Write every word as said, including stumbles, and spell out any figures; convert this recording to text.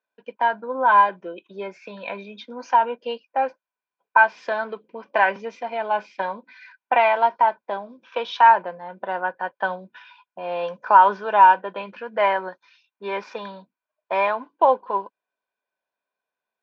que tá do lado. E, assim, a gente não sabe o que que tá passando por trás dessa relação para ela estar tão fechada, né? Para ela estar tão é, enclausurada dentro dela. E, assim, é um pouco